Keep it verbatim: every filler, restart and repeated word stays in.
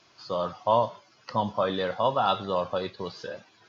ابزارها، کامپایلرها و ابزارهای توسعه